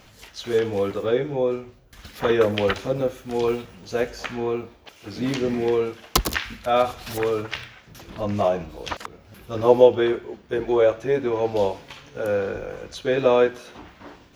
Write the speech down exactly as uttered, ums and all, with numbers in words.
zwei mal, drei mal, vier mal, fünf mal, sechs mal, sieben mal, acht mal und neun mal. Dann haben wir bei, beim O R T, da haben wir äh, zwei Leute,